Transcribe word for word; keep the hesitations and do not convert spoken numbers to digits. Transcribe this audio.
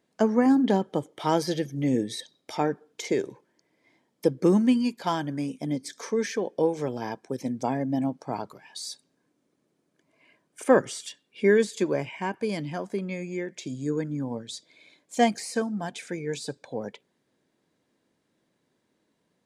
A Roundup of Positive News, Part two. The Booming Economy and its Crucial Overlap with Environmental Progress. First, here's to a happy and healthy new year to you and yours. Thanks so much for your support.